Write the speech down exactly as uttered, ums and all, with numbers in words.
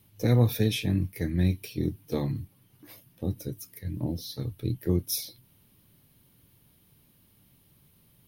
Television can make you dumb, but it can also be good.